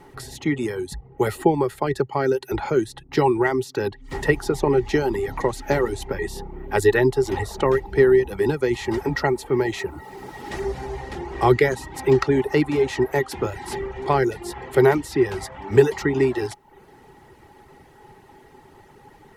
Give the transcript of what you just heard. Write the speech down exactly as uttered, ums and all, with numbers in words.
Studios, where former fighter pilot and host John Ramstead takes us on a journey across aerospace as it enters an historic period of innovation and transformation. Our guests include aviation experts, pilots, financiers, military leaders,